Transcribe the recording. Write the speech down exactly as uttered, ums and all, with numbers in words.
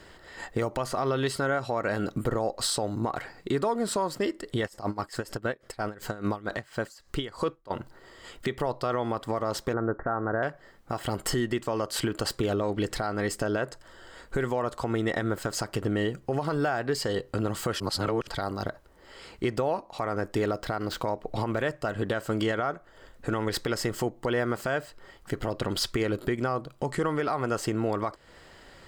Jag hoppas alla lyssnare har en bra sommar. I dagens avsnitt gästar Max Westerberg, tränare för Malmö F F:s P sjutton. Vi pratar om att vara spelande tränare, varför han tidigt valde att sluta spela och bli tränare istället, hur det var att komma in i M F F:s akademi och vad han lärde sig under de första som tränare. Idag har han ett delat tränarskap och han berättar hur det fungerar, hur de vill spela sin fotboll i M F F, vi pratar om spelutbyggnad och hur de vill använda sin målvakt.